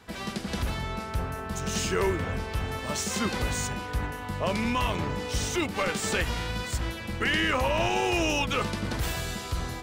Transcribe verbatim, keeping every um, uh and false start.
To show them a Super Saiyan among Super Saiyans, behold!